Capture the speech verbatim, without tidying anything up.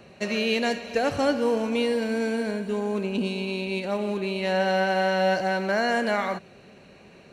الذين اتخذوا من دونه أولياء ما نعبد